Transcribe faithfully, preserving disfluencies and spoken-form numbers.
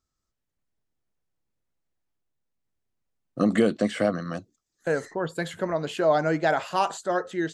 I'm good. Thanks for having me, man. Hey, of course. Thanks for coming on the show. I know you got a hot start to your